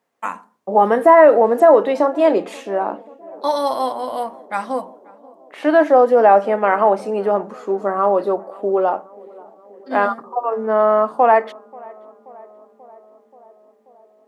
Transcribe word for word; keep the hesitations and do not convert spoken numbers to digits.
啊？我们在我们在我对象店里吃啊。哦哦哦哦哦，然后吃的时候就聊天嘛，然后我心里就很不舒服，然后我就哭了。然后呢，后来。